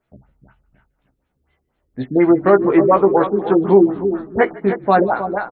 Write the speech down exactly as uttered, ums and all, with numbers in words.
This may refer to a brother or sister who practice salah